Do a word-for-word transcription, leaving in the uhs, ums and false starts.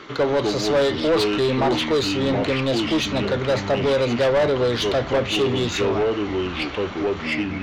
Вот со своей кошкой и морской свинкой. Мне скучно, когда с тобой разговариваешь, так вообще весело.